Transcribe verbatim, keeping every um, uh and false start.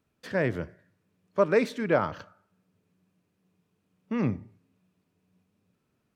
schrijven. Wat leest u daar? Hmm.